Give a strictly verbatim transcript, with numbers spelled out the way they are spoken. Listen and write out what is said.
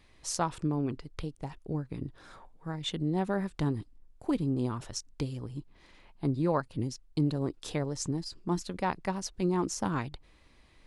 A soft moment to take that organ, where I should never have done it, quitting the office daily, and York in his indolent carelessness must have got gossiping outside.